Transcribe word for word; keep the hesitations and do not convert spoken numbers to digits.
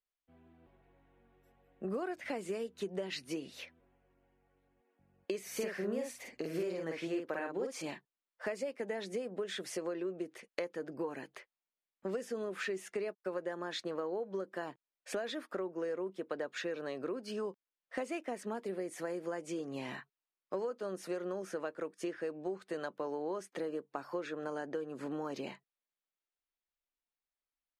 Город хозяйки дождей. Из всех мест, веренных ей по работе, хозяйка дождей больше всего любит этот город. Высунувшись с крепкого домашнего облака, сложив круглые руки под обширной грудью, хозяйка осматривает свои владения. Вот он свернулся вокруг тихой бухты на полуострове, похожем на ладонь в море.